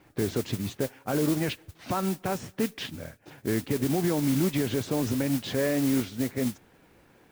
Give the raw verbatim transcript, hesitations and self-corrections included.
To jest oczywiste, ale również fantastyczne. Kiedy mówią mi ludzie, że są zmęczeni, już zniechęceni,